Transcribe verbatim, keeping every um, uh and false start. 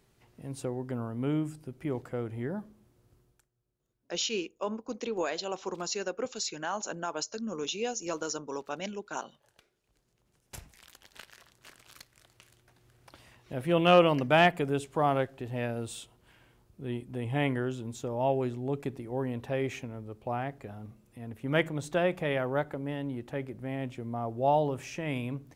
And so we're going to remove the appeal code here. Així, hom contribueix a la formació de professionals en noves tecnologies i al desenvolupament local. Now, if you'll note on the back of this product, it has the, the hangers, and so always look at the orientation of the plaque. Um, and if you make a mistake, hey, I recommend you take advantage of my wall of shame